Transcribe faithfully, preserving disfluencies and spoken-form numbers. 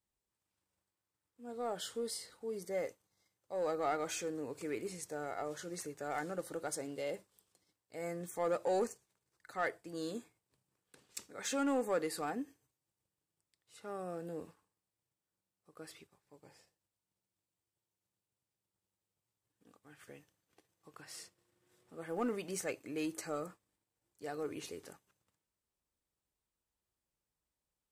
Oh my gosh, who's who is that? Oh, I got I got Shonu. Okay, wait, this is the I will show this later. I know the photo cards are in there. And for the oath card thingy, I got Shonu for this one. Shonu. Focus, people, focus. I got my friend. Focus. Oh gosh, I want to read this like later. Yeah, I'll go read this later.